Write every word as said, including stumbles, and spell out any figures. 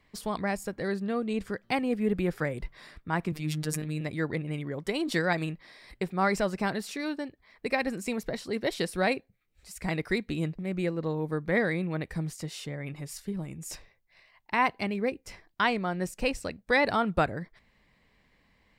swamp rats that there is no need for any of you to be afraid. My confusion doesn't mean that you're in any real danger. I mean, if Maricel's account is true, then the guy doesn't seem especially vicious, right? Just kind of creepy and maybe a little overbearing when it comes to sharing his feelings. At any rate, I am on this case like bread on butter.